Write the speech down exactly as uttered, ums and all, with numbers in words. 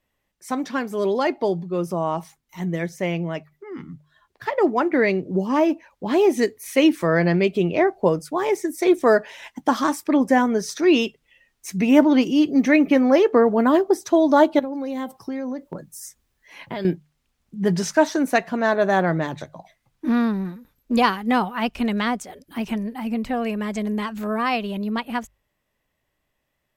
sometimes a little light bulb goes off and they're saying like, hmm, kind of wondering why, why is it safer? And I'm making air quotes. Why is it safer at the hospital down the street to be able to eat and drink in labor when I was told I could only have clear liquids? And the discussions that come out of that are magical. Mm. Yeah, no, I can imagine. I can, I can totally imagine in that variety. And you might have